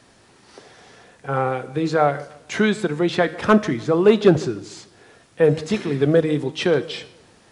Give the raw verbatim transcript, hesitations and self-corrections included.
Uh, these are truths that have reshaped countries, allegiances, and particularly the medieval church.